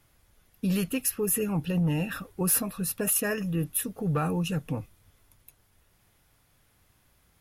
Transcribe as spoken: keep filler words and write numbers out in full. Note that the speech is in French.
Il est exposé en plein air au centre spatial de Tsukuba au Japon.